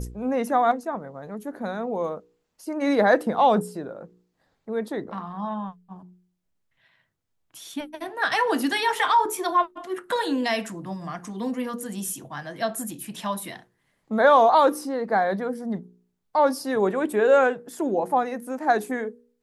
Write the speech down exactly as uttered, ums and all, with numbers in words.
内向外向没关系，我觉得可能我心底里还是挺傲气的，因为这个。哦，天呐，哎，我觉得要是傲气的话，不是更应该主动吗？主动追求自己喜欢的，要自己去挑选。没有傲气，感觉就是你傲气，我就会觉得是我放低姿态去